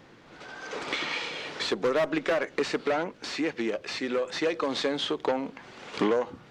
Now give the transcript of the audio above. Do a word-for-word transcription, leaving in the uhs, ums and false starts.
Se podrá aplicar ese plan si, es vía, si, lo, si hay consenso con los